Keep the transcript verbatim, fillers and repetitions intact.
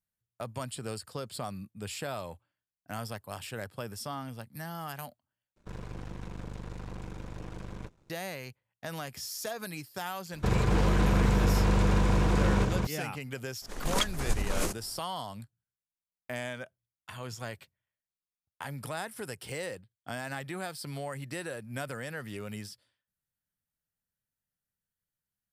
a bunch of those clips on the show. And I was like, well, should I play the song? I was like, no, I don't. Day, and like seventy thousand people are doing this. They're lip syncing yeah. to this Korn video, this song. And I was like, I'm glad for the kid. And I do have some more. He did another interview, and he's